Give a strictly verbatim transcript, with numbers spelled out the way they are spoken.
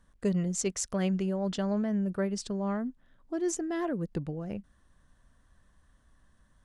"Goodness!" exclaimed the old gentleman in the greatest alarm. "What is the matter with the boy?"